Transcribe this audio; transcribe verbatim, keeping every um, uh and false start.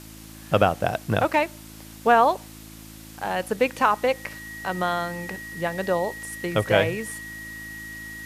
about that. No. Okay. Well, uh, it's a big topic among young adults these okay. days.